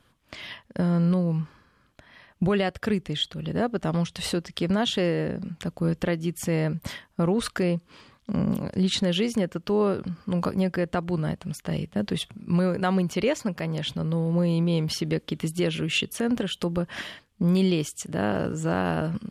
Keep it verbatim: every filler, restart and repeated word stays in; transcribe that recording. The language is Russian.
ну, более открытой, что ли, да, потому что все-таки в нашей такой традиции русской личная жизнь — это то, ну, как некое табу на этом стоит, да, то есть мы, нам интересно, конечно, но мы имеем в себе какие-то сдерживающие центры, чтобы не лезть, да, за